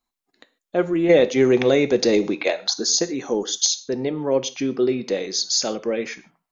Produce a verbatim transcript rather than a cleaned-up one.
Every year during Labor Day weekend the city hosts the Nimrod Jubilee Days celebration.